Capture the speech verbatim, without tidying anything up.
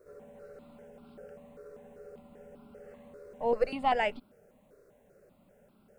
Ovaries are likely